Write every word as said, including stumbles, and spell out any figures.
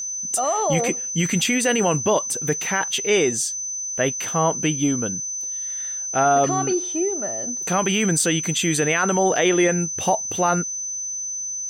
Oh. You can, you can choose anyone, but the catch is they can't be human. Um, they can't be human? Can't be human, so you can choose any animal, alien, pot, plant.